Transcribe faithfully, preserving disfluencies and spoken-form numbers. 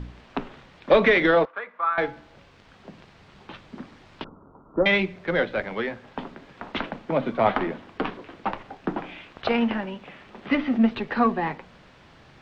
Okay, girls, take five. Janie, come here a second, will you? He wants to talk to you. Jane, honey, this is Mister Kovac.